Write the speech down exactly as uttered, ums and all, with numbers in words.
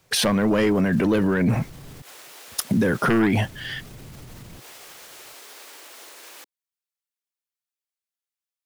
on their way when they're delivering their curry.